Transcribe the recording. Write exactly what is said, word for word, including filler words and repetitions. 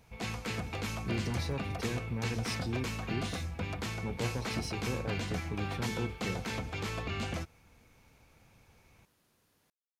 Les danseurs du théâtre Mariinsky plus n'ont pas participé à des productions d'autres théâtres.